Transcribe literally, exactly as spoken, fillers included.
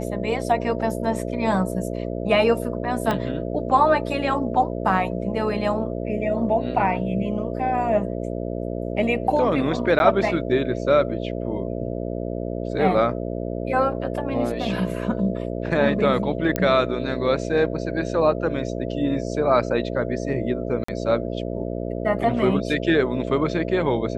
perceber, só que eu penso nas crianças. E aí eu fico pensando, uhum. o bom é que ele é um bom pai, entendeu? Ele é um, ele é um bom uhum. pai, ele nunca... Ele cumpre. Então, eu não esperava isso dele, sabe? Tipo, sei é. lá. Eu, eu também não Mas... esperava. É, então, é complicado. O negócio é você ver seu lado também. Você tem que, sei lá, sair de cabeça erguida também, sabe? Tipo, não foi Exatamente. você que, não foi você que errou, você